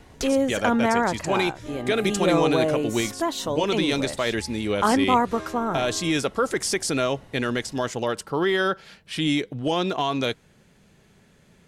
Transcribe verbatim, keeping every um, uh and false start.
is yeah, that, America. That's it. She's twenty, going to be twenty-one in a couple weeks. One of the English. youngest fighters in the U F C. I'm Barbara Klein. Uh, she is a perfect six and oh in her mixed martial arts career. She won on the